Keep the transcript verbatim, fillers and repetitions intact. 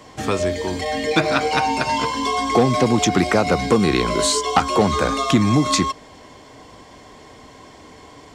Fazer como? Conta multiplicada Bamerendos. A conta que multiplica.